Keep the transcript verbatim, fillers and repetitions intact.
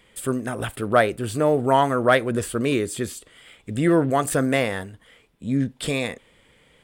for not left or right. There's no wrong or right with this for me. It's just, if you were once a man, you can't